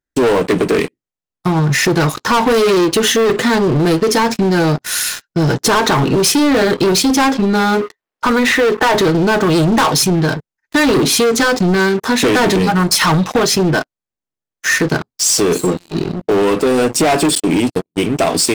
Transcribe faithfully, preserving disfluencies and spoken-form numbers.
做，对不对？嗯，是的，他会就是看每个家庭的呃家长，有些人有些家庭呢，他们是带着那种引导性的，但有些家庭呢，他是带着那种强迫性的。是的，是我的家就属于一种引导性